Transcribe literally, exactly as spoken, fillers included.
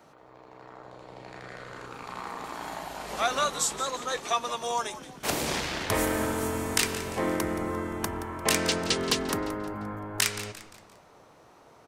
I love the smell of napalm in the morning.